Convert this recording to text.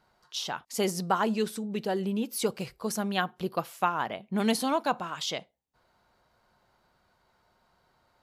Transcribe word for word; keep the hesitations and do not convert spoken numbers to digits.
Se sbaglio subito all'inizio, che cosa mi applico a fare? Non ne sono capace.